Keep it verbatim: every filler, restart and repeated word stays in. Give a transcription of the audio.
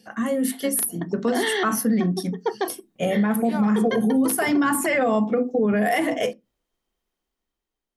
Ai, eu esqueci. Depois eu te passo o link. É Marrom Russa em Maceió, procura. É, é...